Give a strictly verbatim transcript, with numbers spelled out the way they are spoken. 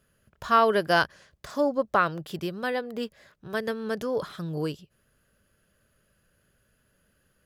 ꯐꯥꯎꯔꯒ ꯊꯧꯕ ꯄꯥꯝꯈꯤꯗꯦ ꯃꯔꯝꯗꯤ ꯃꯅꯝ ꯑꯗꯨ ꯍꯪꯒꯣꯏ ꯫